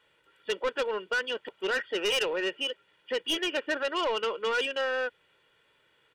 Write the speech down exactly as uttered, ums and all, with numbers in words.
se encuentra con un daño estructural severo, es decir, se tiene que hacer de nuevo, no no hay una